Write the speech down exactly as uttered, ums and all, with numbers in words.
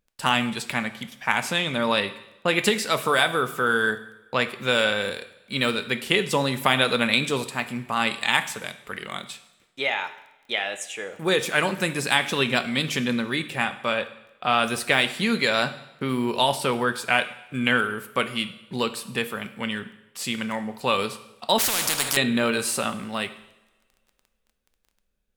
time just kind of keeps passing, and they're like, like it takes a forever for like the, you know, the, the kids only find out that an angel's attacking by accident, pretty much. Yeah, yeah, that's true. Which I don't think this actually got mentioned in the recap, but uh, this guy Hyuga, who also works at Nerve, but he looks different when you see him in normal clothes. Also, I did again notice some like